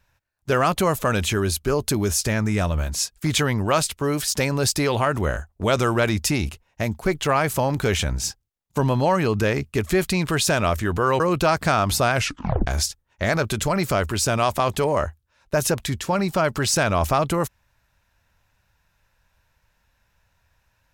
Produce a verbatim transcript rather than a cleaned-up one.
Their outdoor furniture is built to withstand the elements, featuring rust-proof stainless steel hardware, weather-ready teak, and quick-dry foam cushions. For Memorial Day, get fifteen percent off your burrow.com slash ACAST and up to twenty-five percent off outdoor. That's up to twenty-five percent off outdoor.